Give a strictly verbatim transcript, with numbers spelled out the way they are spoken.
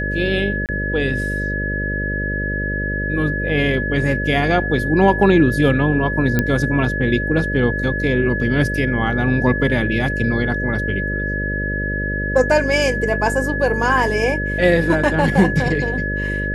que pues nos, eh, pues el que haga, pues uno va con ilusión, ¿no? Uno va con ilusión que va a ser como las películas, pero creo que lo primero es que nos va a dar un golpe de realidad que no era como las películas. Totalmente, la pasa súper mal, ¿eh? Exactamente.